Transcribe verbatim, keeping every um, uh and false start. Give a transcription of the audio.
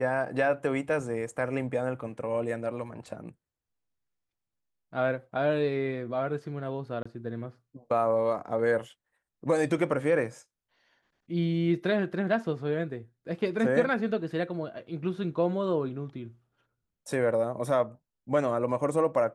Ya, ya te evitas de estar limpiando el control y andarlo manchando. A ver, a ver, eh, a ver, decime una voz, a ver si tenemos. Va, va, va. A ver. Bueno, ¿y tú qué prefieres? Y tres, tres brazos, obviamente. Es que ¿Sí? tres piernas siento que sería como eh, incluso incómodo o inútil. Sí, ¿verdad? O sea, bueno, a lo mejor solo para